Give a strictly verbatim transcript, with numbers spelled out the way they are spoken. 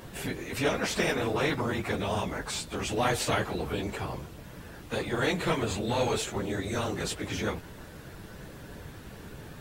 If, if you understand in labor economics, there's life cycle of income, that your income is lowest when you're youngest because you have